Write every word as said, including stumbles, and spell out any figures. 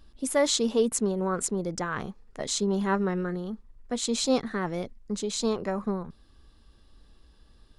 He says she hates me and wants me to die, that she may have my money, but she shan't have it, and she shan't go home.